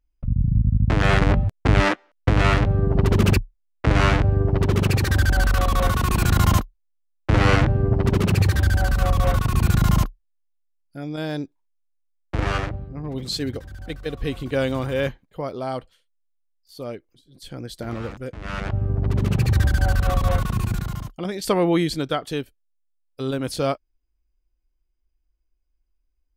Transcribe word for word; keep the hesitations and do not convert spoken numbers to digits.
And then oh, we can see we've got a big bit of peaking going on here, quite loud. So let's turn this down a little bit. And I think this time I will use an adaptive limiter.